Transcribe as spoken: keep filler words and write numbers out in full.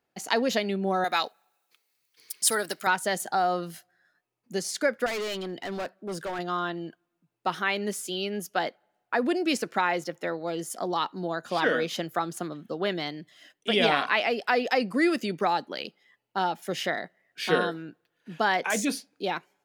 I wish I knew more about sort of the process of the script writing and, and what was going on behind the scenes, but I wouldn't be surprised if there was a lot more collaboration sure. from some of the women. But yeah, yeah I, I I agree with you broadly, uh, for sure. Sure. Um, but I just, yeah.